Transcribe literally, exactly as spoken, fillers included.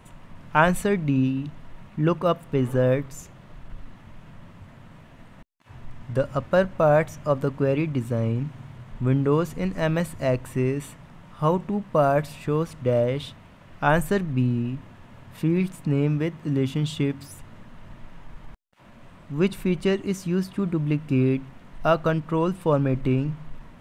Answer D. Look up wizards. The upper parts of the query design. Windows in M S Access. How to parts shows dash. Answer B. Fields name with relationships. Which feature is used to duplicate a control formatting?